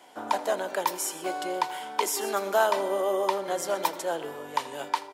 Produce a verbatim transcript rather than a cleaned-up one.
atana kanisi yete Yesu nangao nazwa natalo ya ya